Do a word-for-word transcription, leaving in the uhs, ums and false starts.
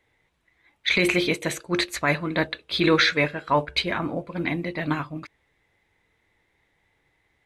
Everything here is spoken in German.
Schließlich ist das gut zweihundert Kilo schwere Raubtier am oberen Ende der Nahrungskette.